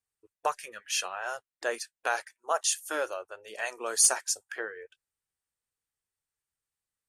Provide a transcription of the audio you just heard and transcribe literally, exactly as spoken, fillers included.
Buckinghamshire date back much further than the Anglo-Saxon period.